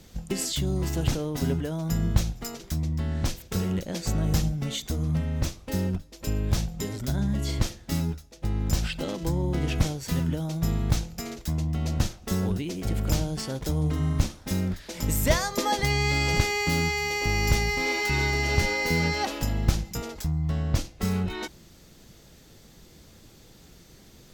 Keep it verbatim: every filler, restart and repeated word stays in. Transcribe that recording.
Из чувства, что влюблен в прелестную мечту, и знать, что будешь ослеплен, увидев красоту земли.